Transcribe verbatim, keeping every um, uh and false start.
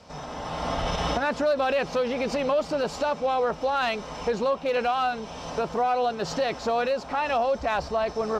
And that's really about it. So as you can see, most of the stuff while we're flying is located on the throttle and the stick. So it is kind of H O T A S-like when we're